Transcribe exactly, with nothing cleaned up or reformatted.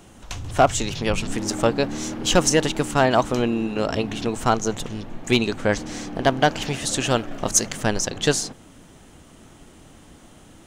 verabschiede ich mich auch schon für diese Folge. Ich hoffe, sie hat euch gefallen, auch wenn wir nur, eigentlich nur gefahren sind und wenige crashed. Dann bedanke ich mich fürs Zuschauen. Hoffe, es hat euch gefallen. Ich sage Tschüss.